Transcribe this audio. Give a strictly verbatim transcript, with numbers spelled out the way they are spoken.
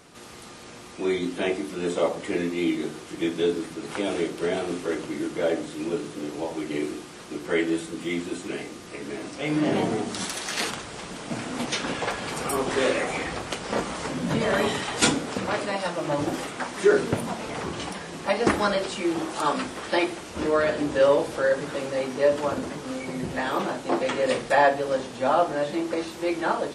We thank you for this opportunity to, to do business with the County of Brown and pray for your guidance and wisdom in what we do. We pray this in Jesus' name. Amen. Amen. Okay. Jerry, why can I have a moment? Sure. I just wanted to um, thank Nora and Bill for everything they did when we were down. I think they did a fabulous job, and I think they should be acknowledged.